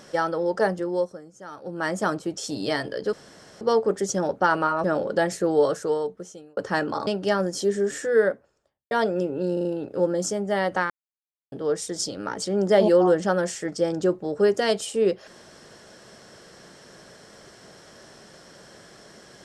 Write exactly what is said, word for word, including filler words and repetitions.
一样的，我感觉我很想，我蛮想去体验的，就包括之前我爸妈劝我，但是我说不行，我太忙。那个样子其实是让你你我们现在大家很多事情嘛，其实你在游轮上的时间，你就不会再去